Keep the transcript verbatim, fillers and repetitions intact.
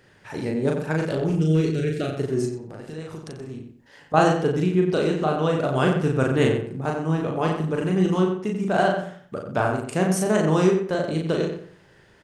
يعني ياخد حاجه تقويه ان هو يقدر يطلع التلفزيون، بعد كده ياخد تدريب، بعد التدريب يبدا يطلع ان هو يبقى معد البرنامج، بعد ان هو يبقى معد البرنامج ان هو يبتدي بقى ب- بعد كام سنه ان هو يبدا يبدا